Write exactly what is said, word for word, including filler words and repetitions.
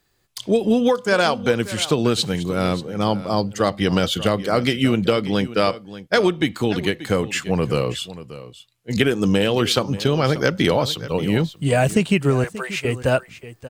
We'll, we'll work that out, Ben, if you're still listening, uh, and I'll I'll drop you a message. I'll I'll get you and Doug linked up. That would be cool to get Coach one of those. One of those. And get it in the mail or something to him. I think that'd be awesome, don't you? Yeah, I think he'd really appreciate that.